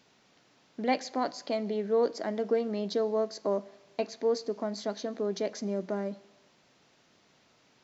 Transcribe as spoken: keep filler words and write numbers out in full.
black spots can be roads undergoing major works or exposed to construction projects nearby